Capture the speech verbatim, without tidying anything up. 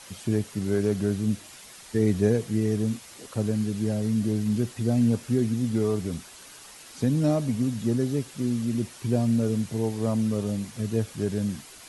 Sürekli böyle gözüm şeyde, bir yerin kalemde, bir ayın gözünde plan yapıyor gibi gördüm. Senin abi gibi gelecekle ilgili planların, programların, hedeflerin,